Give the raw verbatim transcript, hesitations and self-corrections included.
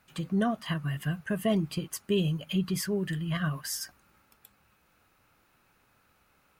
It did not, however, prevent its being a disorderly house.